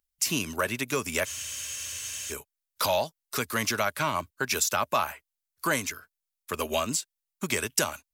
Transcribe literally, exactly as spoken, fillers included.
Team ready to go the extra mile. Call, click Grainger dot com, or just stop by. Grainger, for the ones who get it done.